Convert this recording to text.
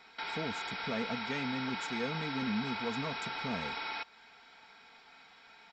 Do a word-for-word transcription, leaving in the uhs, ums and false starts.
Forced to play a game in which the only winning move was not to play.